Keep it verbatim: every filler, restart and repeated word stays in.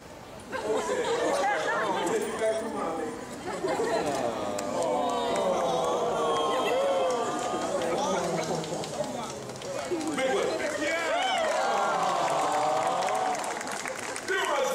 Big one.